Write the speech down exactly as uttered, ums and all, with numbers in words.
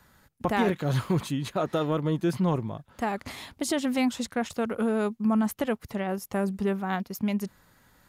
papierka tak. rzucić, a ta w Armenii to jest norma. Tak. Myślę, że większość klasztor, monasterów, które zostały zbudowane, to jest między